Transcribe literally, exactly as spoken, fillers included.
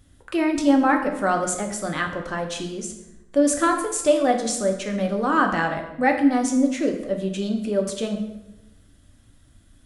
Guarantee a market for all this excellent apple pie cheese. The Wisconsin State Legislature made a law about it, recognizing the truth of Eugene Fields Jenkins.